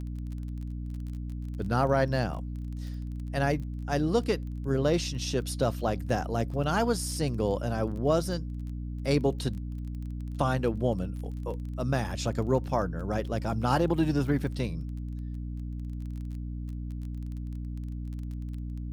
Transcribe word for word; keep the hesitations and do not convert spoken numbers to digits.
but not right now. And I, I look at relationship stuff like that. Like when I was single and I wasn't able to find a woman, a match, like a real partner, right? Like I'm not able to do the three fifteen.